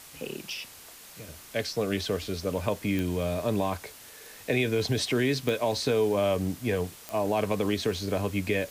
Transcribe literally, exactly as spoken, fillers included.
page. Yeah, excellent resources that'll help you uh, unlock any of those mysteries, but also, um, you know, a lot of other resources that'll help you get